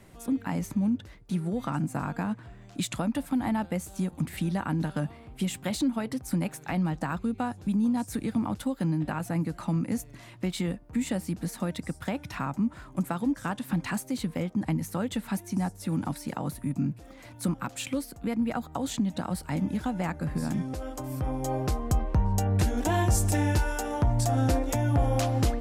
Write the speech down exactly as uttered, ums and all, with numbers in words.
und Eismund, die Voran-Saga, Ich träumte von einer Bestie und viele andere. Wir sprechen heute zunächst einmal darüber, wie Nina zu ihrem Autorinnendasein gekommen ist, welche Bücher sie bis heute geprägt haben und warum gerade fantastische Welten eine solche Faszination auf sie ausüben. Zum Abschluss werden wir auch Ausschnitte aus einem ihrer Werke hören.